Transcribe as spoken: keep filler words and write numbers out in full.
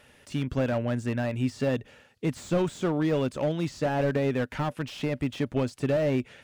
Team played on Wednesday night, and he said, it's so surreal. It's only Saturday. Their conference championship was today.